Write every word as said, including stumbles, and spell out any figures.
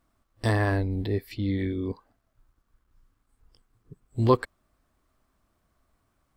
And if you look